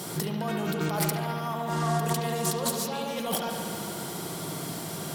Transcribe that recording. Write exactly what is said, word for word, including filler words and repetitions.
Demônio do patrão, porque nem sou sair no